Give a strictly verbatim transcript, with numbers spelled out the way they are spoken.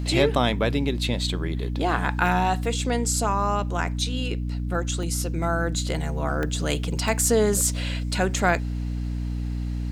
headline, but I didn't get a chance to read it. Yeah. Uh, fishermen saw a black Jeep virtually submerged in a large lake in Texas. Tow truck